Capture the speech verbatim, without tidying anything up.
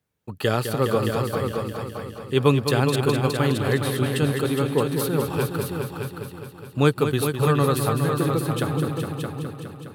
ଗ୍ୟାସ୍‌ର ଗନ୍ଧ ଏବଂ ଯାଞ୍ଚ କରିବା ପାଇଁ ଲାଇଟ୍ ସୁଇଚ୍ ଅନ୍ କରିବାକୁ ଅତିଶୟ ଭୟ କରେ। ମୁଁ ଏକ ବିସ୍ଫୋରଣର ସାମ୍ନା କରିବାକୁ ଚାହୁଁନି।